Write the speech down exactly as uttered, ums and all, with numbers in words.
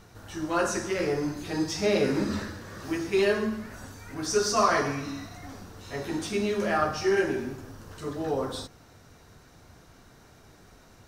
to once again contend with him, with society, and continue our journey towards